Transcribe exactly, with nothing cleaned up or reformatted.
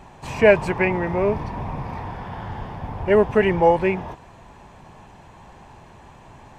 Sheds are being removed. They were pretty moldy.